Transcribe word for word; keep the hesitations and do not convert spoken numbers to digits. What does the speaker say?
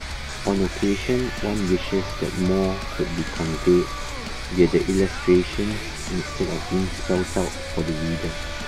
On occasion, one wishes that more could be conveyed via the illustrations instead of being spelled out for the reader.